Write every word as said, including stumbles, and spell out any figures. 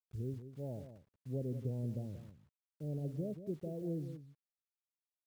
his fault what had gone down. And I guess that that was